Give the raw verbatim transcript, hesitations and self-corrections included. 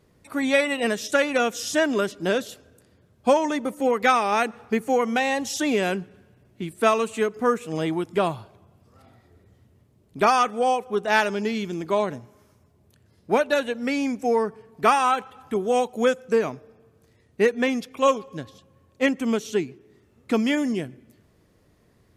Created in a state of sinlessness, holy before God, before man sinned, he fellowshiped personally with God. God walked with Adam and Eve in the garden. What does it mean for God to walk with them? It means closeness, intimacy, communion.